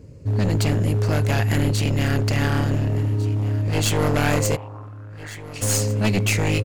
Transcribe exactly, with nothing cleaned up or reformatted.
I'm going to gently plug that energy now down. Visualize it. It's like a tree.